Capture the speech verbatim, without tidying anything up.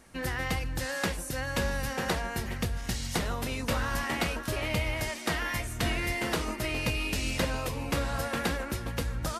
Like the sun, tell me why can't I still be the one?